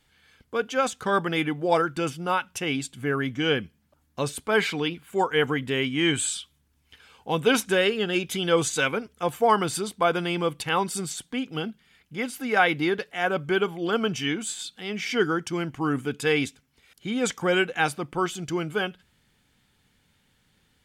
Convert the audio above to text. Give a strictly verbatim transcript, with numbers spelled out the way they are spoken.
But just carbonated water does not taste very good, especially for everyday use. On this day in eighteen oh seven, a pharmacist by the name of Townsend Speakman gets the idea to add a bit of lemon juice and sugar to improve the taste. He is credited as the person to invent